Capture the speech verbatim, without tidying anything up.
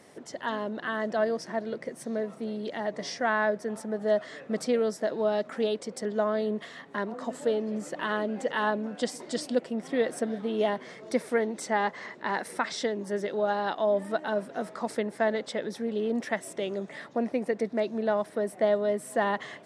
Um, and I also had a look at some of the uh, the shrouds and some of the materials that were created to line um, coffins, and um, just just looking through at some of the uh, different uh, uh, fashions, as it were, of, of of coffin furniture. It was really interesting, and one of the things that did make me laugh was there was uh,